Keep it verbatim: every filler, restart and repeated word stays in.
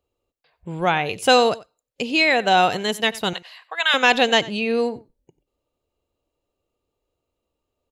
Right. So here, though, in this next one, we're going to imagine that you